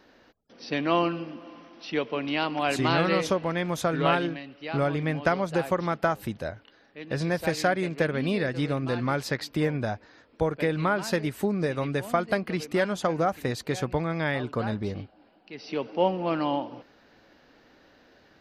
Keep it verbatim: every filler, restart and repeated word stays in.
Si no nos oponemos al mal, lo alimentamos de forma tácita. Es necesario intervenir allí donde el mal se extienda, porque el mal se difunde donde faltan cristianos audaces que se opongan a él con el bien.